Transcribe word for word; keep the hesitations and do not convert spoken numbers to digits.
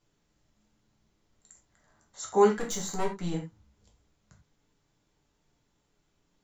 сколько число пи